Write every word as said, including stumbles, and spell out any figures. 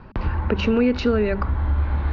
почему я человек